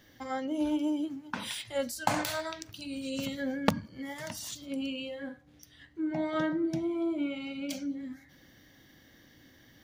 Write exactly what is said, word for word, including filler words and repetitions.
Morning, it's a monkey and nasty morning.